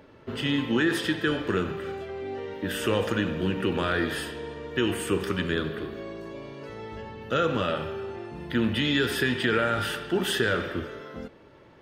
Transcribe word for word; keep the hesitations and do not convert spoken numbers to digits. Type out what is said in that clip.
Contigo este teu pranto, e sofre muito mais teu sofrimento. Ama, que um dia sentirás por certo